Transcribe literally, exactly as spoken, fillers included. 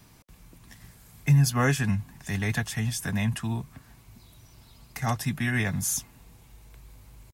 In his version, they later changed their name to Celtiberians.